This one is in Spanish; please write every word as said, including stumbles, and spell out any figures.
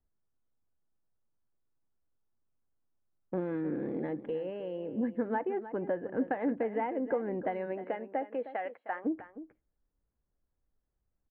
Mm, ok, bueno, varios puntos. Para empezar, un comentario. Me encanta que Shark Tank